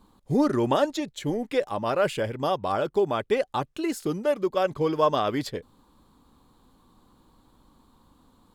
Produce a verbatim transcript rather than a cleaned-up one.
હું રોમાંચિત છું કે અમારા શહેરમાં બાળકો માટે આટલી સુંદર દુકાન ખોલવામાં આવી છે.